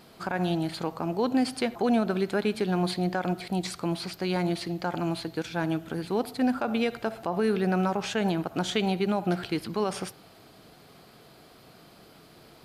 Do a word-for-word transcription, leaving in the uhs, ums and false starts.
хранение сроком годности, по неудовлетворительному санитарно-техническому состоянию и санитарному содержанию производственных объектов, по выявленным нарушениям в отношении виновных лиц было составлено